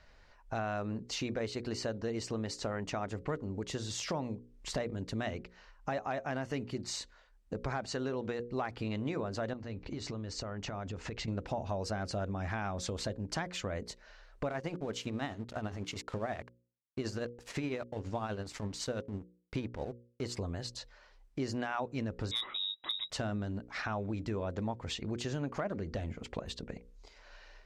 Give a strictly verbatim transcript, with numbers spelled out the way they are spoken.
Um, she basically said the Islamists are in charge of Britain, which is a strong statement to make. I, I, and I think it's perhaps a little bit lacking in nuance. I don't think Islamists are in charge of fixing the potholes outside my house or setting tax rates. But I think what she meant, and I think she's correct, is that fear of violence from certain people, Islamists, is now in a position to determine how we do our democracy, which is an incredibly dangerous place to be.